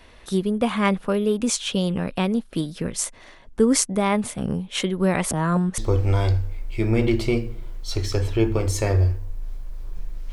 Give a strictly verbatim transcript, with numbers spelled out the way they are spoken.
giving the hand for ladies' chain or any figures. Those dancing should wear a six point nine. Humidity sixty-three point seven.